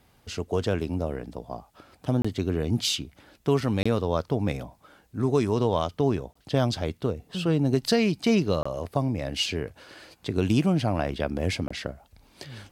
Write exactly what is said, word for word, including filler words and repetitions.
是国家领导人的话，他们的这个人气都是没有的话都没有，如果有的话都有，这样才对。所以那个这这个方面是这个理论上来讲没什么事儿。